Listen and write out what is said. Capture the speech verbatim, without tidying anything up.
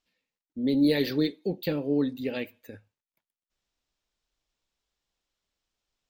Mais n'y a joué aucun rôle direct.